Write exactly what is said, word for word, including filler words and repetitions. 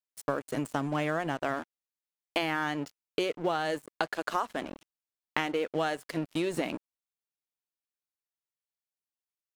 experts in some way or another. And it was a cacophony, and it was confusing.